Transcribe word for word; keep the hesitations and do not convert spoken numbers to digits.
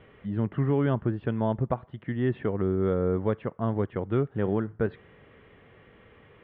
ils ont toujours eu un positionnement un peu particulier sur le euh, voiture un, voiture deux. Les rôles. Parce que